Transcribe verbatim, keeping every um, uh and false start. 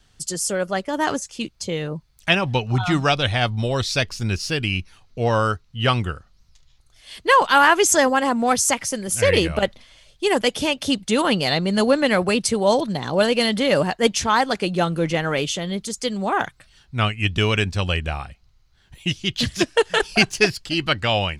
It's just sort of like, oh, that was cute too. I know, but would um, you rather have more Sex in the City or younger? No, obviously I want to have more Sex in the City, you but you know, they can't keep doing it. I mean, the women are way too old now. What are they going to do? They tried like a younger generation. It just didn't work. No, you do it until they die. you, just, you just keep it going.